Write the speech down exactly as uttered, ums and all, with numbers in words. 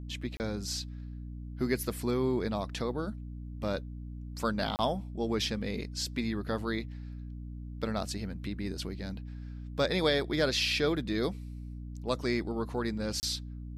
because who gets the flu in October? But for now, we'll wish him a speedy recovery. Better not see him in P B this weekend. But anyway, we got a show to do. Luckily, we're recording this